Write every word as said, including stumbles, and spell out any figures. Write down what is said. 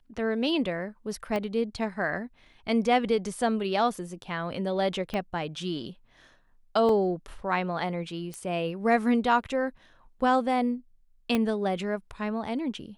The remainder was credited to her and debited to somebody else's account in the ledger kept by G. Oh, primal energy, you say, Reverend Doctor? Well then, in the ledger of primal energy.